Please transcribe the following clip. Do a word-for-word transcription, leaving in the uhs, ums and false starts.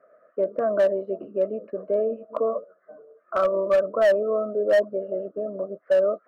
yatangarije Kigali Today ko abo barwayi bombi bagejejwe mu bitaro